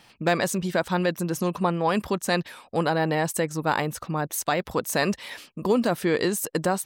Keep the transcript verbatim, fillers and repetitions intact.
Beim S und P fünfhundert sind es null Komma neun Prozent und an der Nasdaq sogar eins Komma zwei Prozent. Grund dafür ist, dass